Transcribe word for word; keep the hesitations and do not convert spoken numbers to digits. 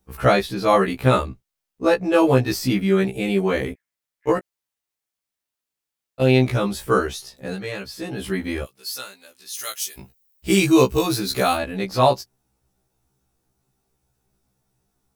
of Christ has already come. Let no one deceive you in any way. For rebellion comes first, and the man of sin is revealed, the son of destruction. He who opposes God and exalts